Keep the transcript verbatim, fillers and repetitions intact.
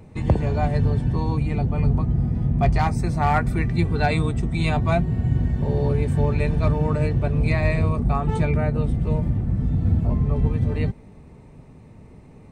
ये जो जगह है दोस्तों, ये लगभग लगभग पचास से साठ फीट की खुदाई हो चुकी है यहाँ पर, और ये फोर लेन का रोड है, बन गया है और काम चल रहा है दोस्तों। हम लोगों को भी थोड़ी